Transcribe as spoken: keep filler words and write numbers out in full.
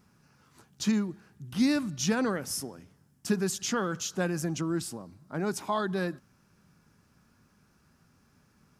to give generously to this church that is in Jerusalem. I know it's hard to